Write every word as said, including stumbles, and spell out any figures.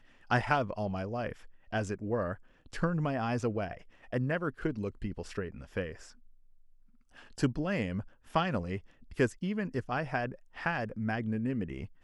I have all my life, as it were, turned my eyes away, and never could look people straight in the face. To blame, finally, because even if I had had magnanimity,